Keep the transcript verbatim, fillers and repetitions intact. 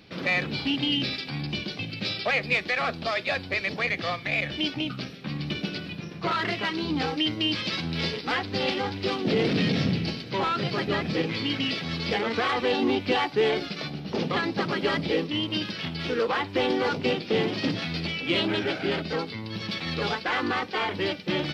Pues mientras coyote me puede comer. Corre camino, es más veloz que un tren. Pobre coyote, ya no sabe ni qué hacer. Tonto coyote, tú lo vas a enloquecer. Y en el desierto lo vas a matar de sed.